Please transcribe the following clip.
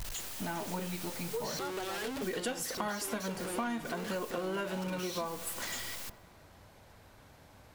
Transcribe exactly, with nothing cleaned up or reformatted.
Now, what are we looking for? We adjust R seven to five until eleven millivolts.